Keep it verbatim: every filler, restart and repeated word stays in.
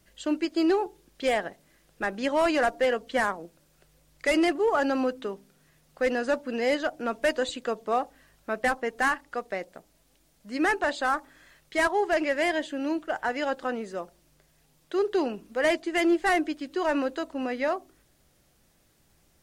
Son petit nom, Pierre, ma biro io l'appello Piaro. Che ne bu hanno moto, que no zapunejo non peto chicopo, ma perpeta copeto. Di man pascià, Piaro venne vedere son oncle a Virotroniso. Tum tum, volei tu venir fare un petit tour a moto come io?